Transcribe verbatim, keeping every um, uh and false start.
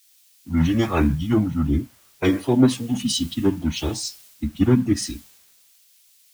Le général Guillaume Viollet a une formation d'officier pilote de chasse et pilote d'essai.